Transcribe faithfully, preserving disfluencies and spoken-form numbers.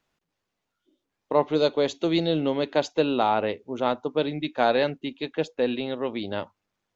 Proprio da questo viene il nome Castellare, usato per indicare antichi castelli in rovina.